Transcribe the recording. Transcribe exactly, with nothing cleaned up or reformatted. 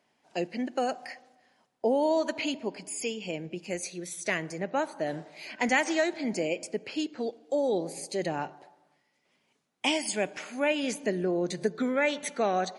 opened the book. All the people could see him because he was standing above them. And as he opened it, the people all stood up. Ezra praised the Lord, the great God.